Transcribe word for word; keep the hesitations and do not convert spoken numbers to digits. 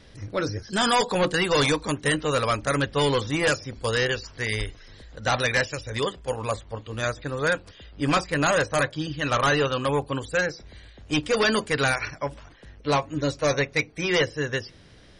Buenos días. No, no, como te digo, yo contento de levantarme todos los días y poder este darle gracias a Dios por las oportunidades que nos da y más que nada estar aquí en la radio de nuevo con ustedes. Y qué bueno que la, la nuestra detective se des,